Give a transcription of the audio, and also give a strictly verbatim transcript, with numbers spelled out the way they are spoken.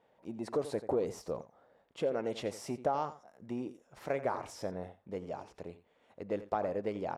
il discorso è questo: c'è una necessità di fregarsene degli altri e del parere degli